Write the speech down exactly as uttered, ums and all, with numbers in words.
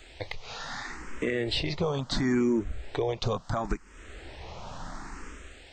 And she's going to go into a pelvic